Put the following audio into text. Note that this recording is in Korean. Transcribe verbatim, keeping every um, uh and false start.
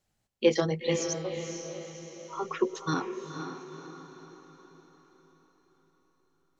예전에 그랬었어? 아, 그렇구나.